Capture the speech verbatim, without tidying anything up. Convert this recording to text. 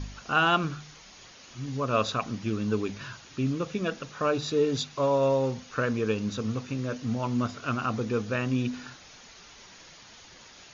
Um, what else happened during the week? Been looking at the prices of Premier Inns. I'm looking at Monmouth and Abergavenny.